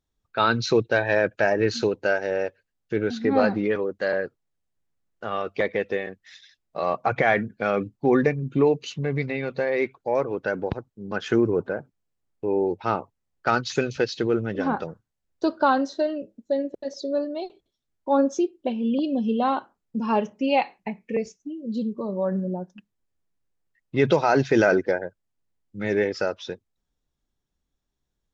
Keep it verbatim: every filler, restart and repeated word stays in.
कांस होता है, पेरिस होता है, फिर उसके बाद हाँ। ये होता है, अ, क्या कहते हैं, अकेड गोल्डन ग्लोब्स में भी नहीं होता है, एक और होता है बहुत मशहूर होता है। तो हाँ, कांस फिल्म फेस्टिवल में हाँ, जानता हूँ। तो कांस फिल्म फिल्म फेस्टिवल में कौन सी पहली महिला भारतीय एक्ट्रेस थी जिनको अवार्ड मिला था? ये तो हाल फिलहाल का है मेरे हिसाब से।